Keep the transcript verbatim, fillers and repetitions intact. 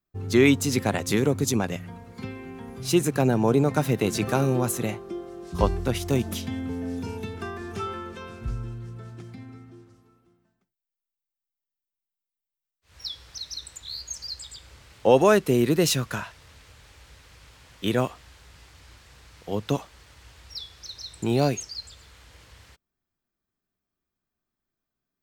じゅういちじからじゅうろくじまで、静かな森のカフェで時間を忘れ、ほっと一息。覚えているでしょうか。色、音、匂い。